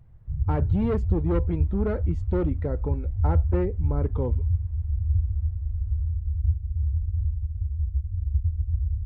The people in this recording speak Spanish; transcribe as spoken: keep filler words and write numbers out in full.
Allí estudió pintura histórica con A. T. Markov.